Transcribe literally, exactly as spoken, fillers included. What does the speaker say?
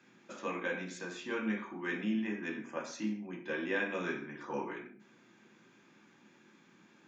las organizaciones juveniles del fascismo italiano desde joven.